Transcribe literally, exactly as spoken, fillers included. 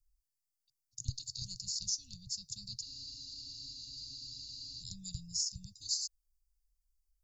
პროტექტორატის საშუალებით საფრანგეთი იმერინის სამეფოს